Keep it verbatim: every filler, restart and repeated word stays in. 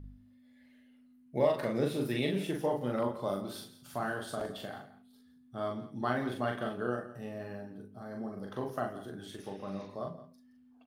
Welcome. This is the Industry four point oh Club's Fireside Chat. Um, my name is Mike Unger, and I am one of the co-founders of Industry four point oh Club.